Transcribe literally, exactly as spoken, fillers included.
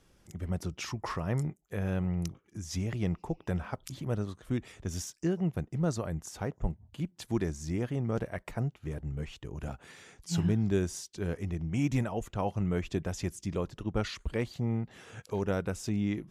wenn man so True Crime ähm, Serien guckt, dann habe ich immer das Gefühl, dass es irgendwann immer so einen Zeitpunkt gibt, wo der Serienmörder erkannt werden möchte oder zumindest ja. äh, in den Medien auftauchen möchte, dass jetzt die Leute drüber sprechen oder dass sie